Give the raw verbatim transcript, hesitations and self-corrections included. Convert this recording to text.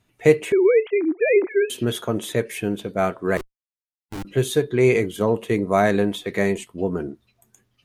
perpetuating dangerous misconceptions about race, implicitly exalting violence against women.